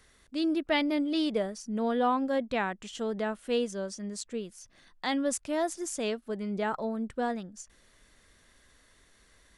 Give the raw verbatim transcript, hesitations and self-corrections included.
The independent leaders no longer dared to show their faces in the streets and were scarcely safe within their own dwellings.